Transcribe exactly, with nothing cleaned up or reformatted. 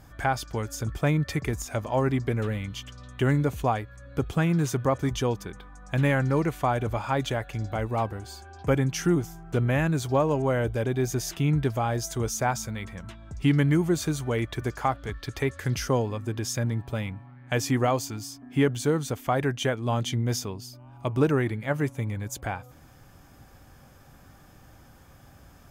passports and plane tickets have already been arranged. During the flight, the plane is abruptly jolted, and they are notified of a hijacking by robbers. But in truth, the man is well aware that it is a scheme devised to assassinate him. He maneuvers his way to the cockpit to take control of the descending plane. As he rouses, he observes a fighter jet launching missiles, obliterating everything in its path.